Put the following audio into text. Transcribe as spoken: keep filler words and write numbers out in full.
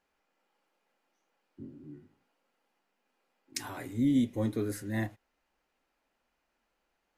うん、あ、いいポイントですね。